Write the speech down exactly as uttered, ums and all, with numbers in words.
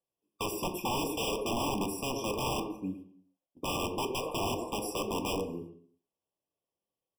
est situé sur le canal de Saint-Gérard-et-Puy, dans le département français de l'Allier.